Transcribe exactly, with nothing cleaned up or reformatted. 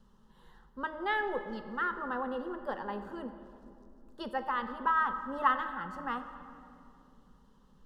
มันน่าหงุดหงิดมากรู้ไหมวันนี้ที่มันเกิดอะไรขึ้นกิจการที่บ้านมีร้านอาหารใช่ไหม